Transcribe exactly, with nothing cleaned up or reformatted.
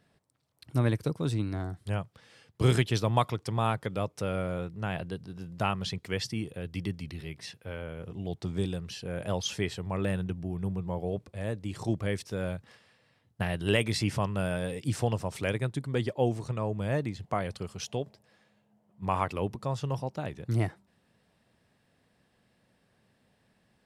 dan wil ik het ook wel zien. Uh. Ja. Bruggetje is dan makkelijk te maken dat uh, nou ja, de, de, de dames in kwestie, uh, Diede Diederiks, uh, Lotte Willems, uh, Els Visser, Marlene de Boer, noem het maar op. Hè. Die groep heeft uh, nou ja, de legacy van uh, Yvonne van Vlerken natuurlijk een beetje overgenomen. Hè. Die is een paar jaar terug gestopt. Maar hardlopen kan ze nog altijd. Hè. Ja.